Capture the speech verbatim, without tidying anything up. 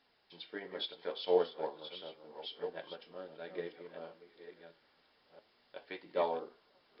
pretty much felt sorry for him or something, or spent that much money. They gave him a, a fifty dollar